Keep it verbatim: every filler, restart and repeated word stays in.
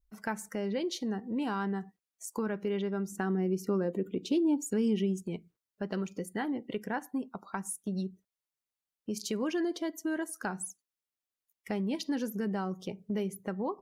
Кавказская женщина Миана. Скоро переживем самое веселое приключение в своей жизни, потому что с нами прекрасный абхазский гид. Из чего же начать свой рассказ? Конечно же, с гадалки, да и с того,